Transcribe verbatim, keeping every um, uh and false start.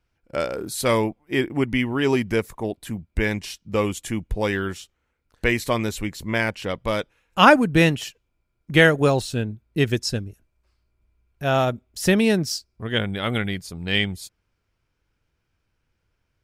Uh, so it would be really difficult to bench those two players based on this week's matchup. But I would bench Garrett Wilson if it's Simeon. Uh, Simeon's. We're gonna. I'm gonna need some names.